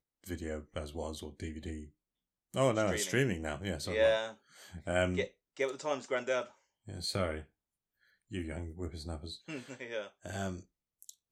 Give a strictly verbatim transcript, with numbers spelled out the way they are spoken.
video as was, or D V D. Oh, no, streaming. It's streaming now. Yeah, sorry. Yeah. Um, get, get with the times, Grandad. Yeah, sorry. You young whippersnappers. Yeah. Um,